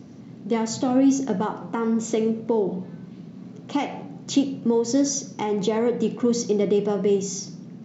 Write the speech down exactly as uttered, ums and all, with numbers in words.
There are stories about Tan Seng Poh Catchick Moses and Gerald De Cruz in the database